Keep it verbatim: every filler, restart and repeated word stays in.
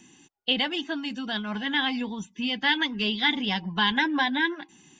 Erabiltzen ditudan ordenagailu guztietan gehigarriak banan-banan